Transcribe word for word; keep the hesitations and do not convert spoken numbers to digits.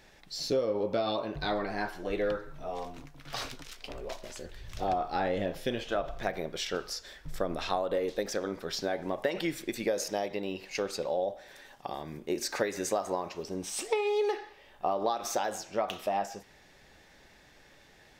So about an hour and a half later, um, can't really walk past there. Uh, I have finished up packing up the shirts from the holiday. Thanks everyone for snagging them up. Thank you if you guys snagged any shirts at all. Um, it's crazy. This last launch was insane. Uh, a lot of sizes dropping fast.